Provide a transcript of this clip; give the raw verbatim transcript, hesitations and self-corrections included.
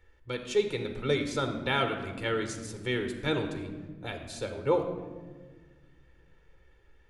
But shaking the police undoubtedly carries the severest penalty, and so it ought.